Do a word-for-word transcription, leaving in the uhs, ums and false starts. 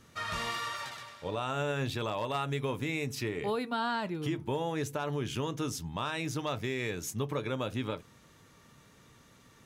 Olá, Ângela. Olá, amigo ouvinte. Oi, Mário. Que bom estarmos juntos mais uma vez no programa Viva